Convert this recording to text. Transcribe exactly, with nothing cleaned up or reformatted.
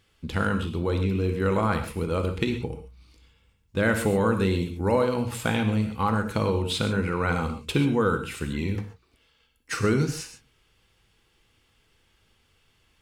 in terms of the way you live your life with other people. Therefore, the Royal Family Honor Code centers around two words for you: truth